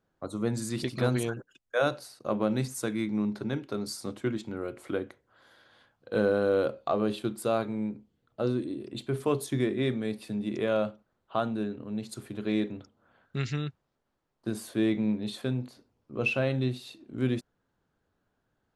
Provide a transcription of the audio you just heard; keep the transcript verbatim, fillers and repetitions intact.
Also wenn sie sich die ganze Zeit Ignorieren. beschwert, aber nichts dagegen unternimmt, dann ist es natürlich eine Red Flag. Äh, aber ich würde sagen, also ich bevorzuge eh Mädchen, die eher handeln und nicht so viel reden. Mhm. Deswegen, ich finde, wahrscheinlich würde ich